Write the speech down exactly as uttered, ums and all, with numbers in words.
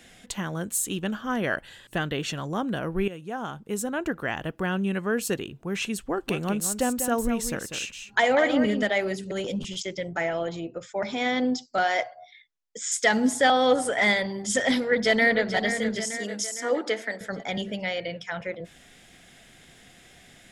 talents even higher. Foundation alumna Ria Ya is an undergrad at Brown University, where she's working, working on, stem on stem cell, cell research. research. I already knew that I was really interested in biology beforehand, but stem cells and regenerative, regenerative medicine just seemed so different from anything I had encountered in